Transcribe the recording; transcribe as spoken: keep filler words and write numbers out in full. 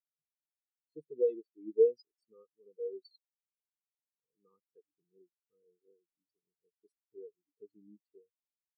It's just the way this weave is. It's not one of those knots that you can really try and really easily like disappear because you need to